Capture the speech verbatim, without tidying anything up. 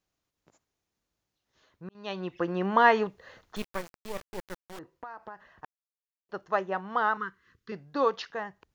Меня не понимают, типа, нет, это твой папа, это твоя мама, ты дочка.